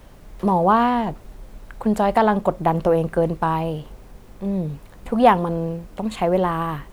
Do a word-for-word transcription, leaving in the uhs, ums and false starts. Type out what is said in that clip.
หมอว่าคุณจอยกำลังกดดันตัวเองเกินไปอืมทุกอย่างมันต้องใช้เวลา